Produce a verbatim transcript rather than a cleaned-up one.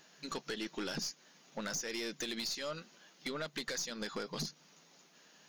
cinco películas, una serie de televisión y una aplicación de juegos.